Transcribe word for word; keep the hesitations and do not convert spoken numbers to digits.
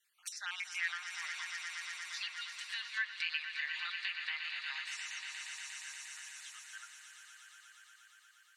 Upside down world. People deliver daily. They're helping many of us.